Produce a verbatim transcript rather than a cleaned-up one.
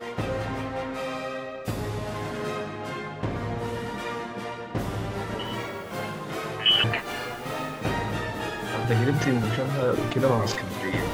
تجربتي المشابهة كده مع اسكندرية.